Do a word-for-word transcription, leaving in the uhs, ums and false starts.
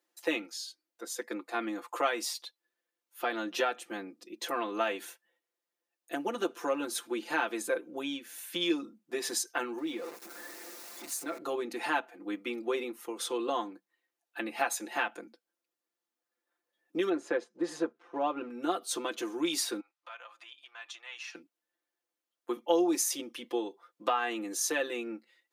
things: the second coming of Christ, final judgment, eternal life. And one of the problems we have is that we feel this is unreal. It's not going to happen. We've been waiting for so long, and it hasn't happened. Newman says this is a problem not so much of reason, but of the imagination. We've always seen people buying and selling,